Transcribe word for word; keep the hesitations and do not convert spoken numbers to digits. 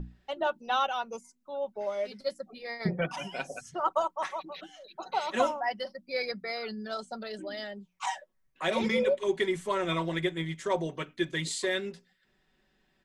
end up not on the school board. You disappear. So, you know, I disappear, you're buried in the middle of somebody's land. I don't mean to poke any fun and I don't want to get in any trouble, but did they send